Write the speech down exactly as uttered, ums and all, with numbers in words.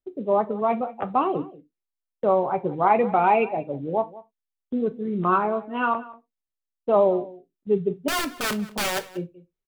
I could go, I could ride a bike. So I could ride a bike, I could walk two or three miles now. So the dependent part is